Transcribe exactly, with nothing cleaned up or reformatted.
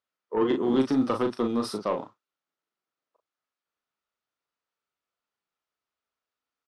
وجي- وجيت انطفيت في النص طبعا.